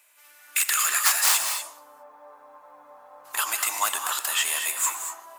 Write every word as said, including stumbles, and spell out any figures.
et de relaxation. Permettez-moi de partager avec vous